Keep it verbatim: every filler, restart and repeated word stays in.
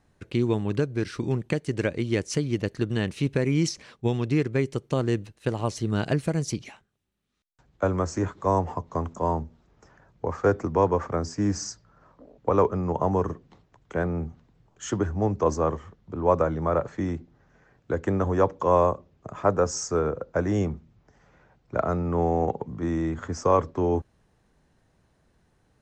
ومدبر شؤون كاتدرائية سيدة لبنان في باريس ومدير بيت الطالب في العاصمة الفرنسية. المسيح قام حقا قام. وفاة البابا فرانسيس ولو أنه أمر كان شبه منتظر بالوضع اللي مرق فيه، لكنه يبقى حدث أليم لأنه بخسارته